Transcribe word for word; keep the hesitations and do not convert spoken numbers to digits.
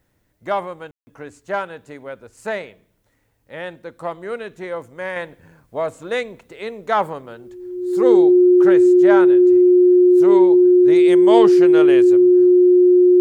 Government and Christianity were the same, and the community of man was linked in government through Christianity, through the emotionalism